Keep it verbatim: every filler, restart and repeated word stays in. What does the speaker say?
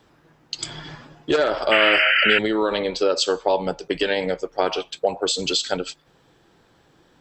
Yeah, uh, I mean, we were running into that sort of problem at the beginning of the project. One person just kind of